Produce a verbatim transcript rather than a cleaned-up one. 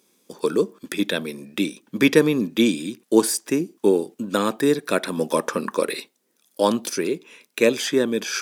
হলো vitamin D. Vitamin D অস্থি ও দাঁতের কাঠামো গঠন করে। অন্ত্রে ক্যালসিয়ামের